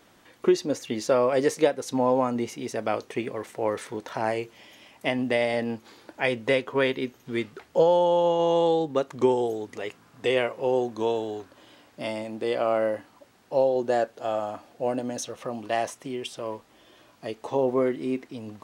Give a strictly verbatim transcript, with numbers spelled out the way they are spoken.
Christmas tree. So I just got the small one. This is about three or four foot high, and then I decorate it with all but gold. Like they are all gold, and they are all that uh, ornaments are from last year. So I covered it in